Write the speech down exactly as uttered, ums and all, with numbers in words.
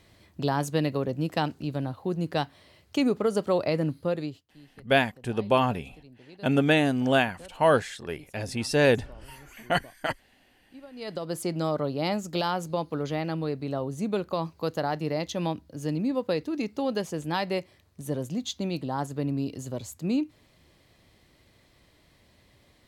glasbenega urednika Ivana Hudnika, ki je bil pravzaprav eden prvih. Back to the body, and the man laughed harshly as he said, Ivan je dobesedno rojen z glasbo, položena mu je bila v zibelko, kot radi rečemo. Zanimivo pa je tudi to, da se znajde z različnimi glasbenimi zvrstmi.